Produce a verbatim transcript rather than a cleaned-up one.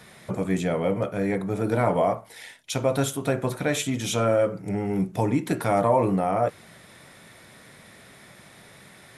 powiedziałem, jakby wygrała. Trzeba też tutaj podkreślić, że mm, polityka rolna